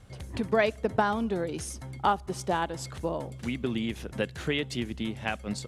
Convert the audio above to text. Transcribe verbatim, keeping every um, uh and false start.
to break the boundaries of the status quo. We believe that creativity happens